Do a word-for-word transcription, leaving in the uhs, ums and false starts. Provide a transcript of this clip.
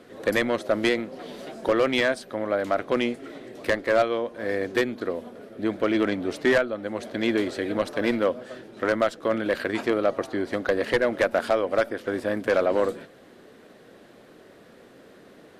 Tenemos también colonias como la de Marconi que han quedado eh, dentro de un polígono industrial donde hemos tenido y seguimos teniendo problemas con el ejercicio de la prostitución callejera, aunque atajado gracias precisamente a la labor